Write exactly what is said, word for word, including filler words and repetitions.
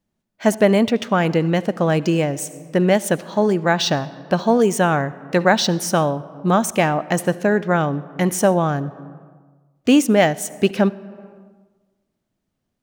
has been intertwined in mythical ideas, the myths of Holy Russia, the Holy Tsar, the Russian soul, Moscow as the Third Rome, and so on. These myths become